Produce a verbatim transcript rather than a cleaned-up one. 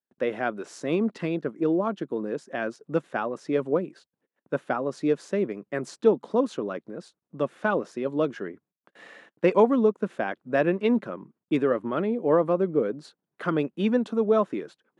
They have the same taint of illogicalness as the fallacy of waste, the fallacy of saving, and still closer likeness, the fallacy of luxury. They overlook the fact that an income, either of money or of other goods, coming even to the wealthiest,